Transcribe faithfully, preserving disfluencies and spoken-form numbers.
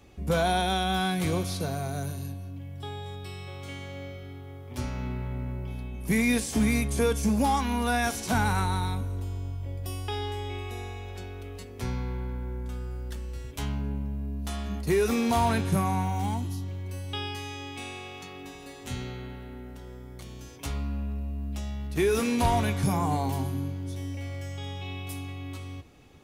by your side. Be a sweet touch one last time. Till the morning comes, till the morning comes.